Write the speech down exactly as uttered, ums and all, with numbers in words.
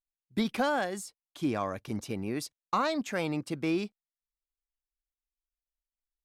Because, Kiara continues, I'm training to be